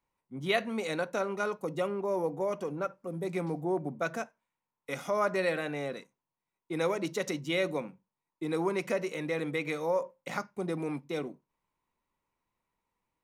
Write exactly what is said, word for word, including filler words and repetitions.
ngiyatmi e natal ngal ko jangowo goto naɗɗo mbege mo Gobu Baka e hoodere ranere. Ina waɗi cate jeegom. Ina woni kadi e nder mbege o e hakkunde mum teru.